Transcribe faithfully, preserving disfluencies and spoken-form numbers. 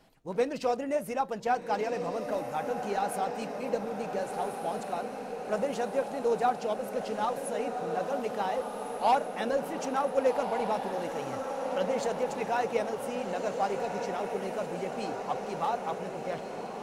भूपेंद्र चौधरी ने जिला पंचायत कार्यालय भवन का उद्घाटन किया। साथ ही पीडब्ल्यूडी गेस्ट हाउस पहुंचकर प्रदेश अध्यक्ष ने दो हजार चौबीस के चुनाव सहित नगर निकाय और एमएलसी चुनाव को लेकर बड़ी बात उन्होंने कही है। प्रदेश अध्यक्ष ने कहा कि एमएलसी नगर पालिका के चुनाव को लेकर बीजेपी अब की बार अपने प्रत्याशी